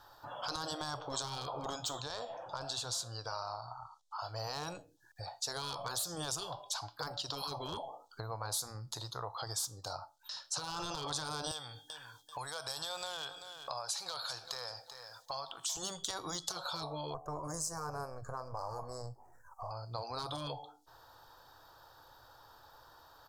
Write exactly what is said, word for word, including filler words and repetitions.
하나님의 보좌 오른쪽에 앉으셨습니다. 아멘. 네, 제가 말씀 위해서 잠깐 기도하고 그리고 말씀드리도록 하겠습니다. 사랑하는 아버지 하나님, 우리가 내년을 어, 생각할 때 어, 또 주님께 의탁하고 또 의지하는 그런 마음이 어, 너무나도